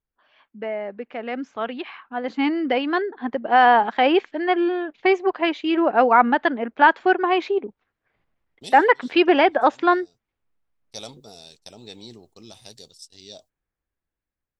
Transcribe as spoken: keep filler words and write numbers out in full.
ب- بكلام صريح، علشان دايما هتبقى خايف ان الفيسبوك هيشيله او عامة البلاتفورم هيشيله. انت ماشي عندك ماشي، في كلام بلاد كلام اصلا. كلام كلام جميل وكل حاجة، بس هي